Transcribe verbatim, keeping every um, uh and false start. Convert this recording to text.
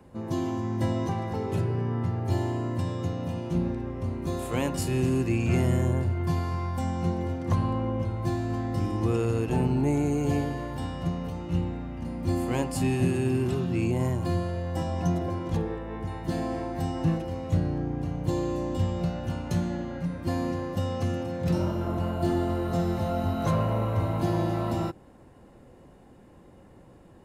Friend to the end, you were to me. Friend to the end.